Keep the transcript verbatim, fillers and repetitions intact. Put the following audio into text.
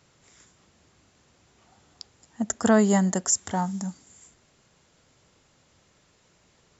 открой яндекс правду